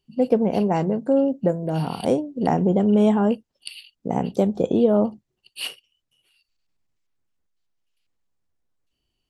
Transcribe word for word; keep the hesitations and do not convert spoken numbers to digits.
Nói chung thì em làm em cứ đừng đòi hỏi, làm vì đam mê thôi, làm chăm chỉ vô.